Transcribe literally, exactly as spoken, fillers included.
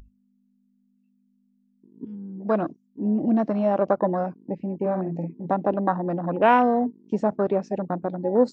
Mm, Bueno, un- una tenida de ropa cómoda, definitivamente. Un pantalón más o menos holgado, quizás podría ser un pantalón de buzo.